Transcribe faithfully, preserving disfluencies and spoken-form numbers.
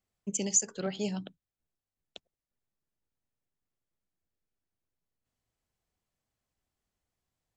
انتي نفسك تروحيها؟